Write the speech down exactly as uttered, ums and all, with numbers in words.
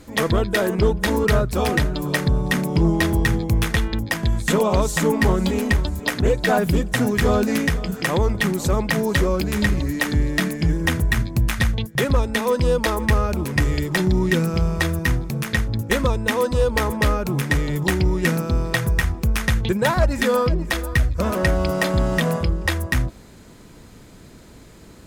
My brother is no good at all. Oh. So I hustle money, make I fit to jolly. I want to sample jolly. Ima na onye mamaru nebu ya. Ima na onye mamaru nebu ya. The night is young. Ah.